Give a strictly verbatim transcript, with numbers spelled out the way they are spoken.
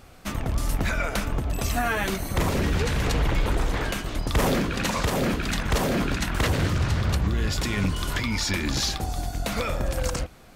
Time for rest in pieces.